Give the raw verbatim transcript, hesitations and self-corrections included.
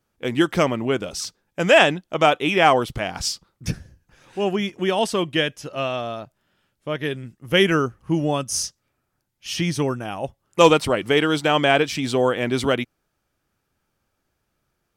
and you're coming with us. And then about eight hours pass. Well, we, we also get uh, fucking Vader, who wants Shizor now. Oh, that's right. Vader is now mad at Shizor and is ready.